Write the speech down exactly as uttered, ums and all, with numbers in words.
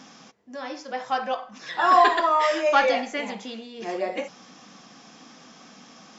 No, I used to buy hot dog. Oh, yeah, for twenty cents yeah. with chili. Yeah, yeah,